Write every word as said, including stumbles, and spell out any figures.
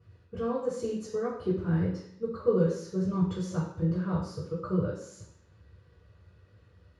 But all the seats were occupied. Lucullus was not to sup in the house of Lucullus.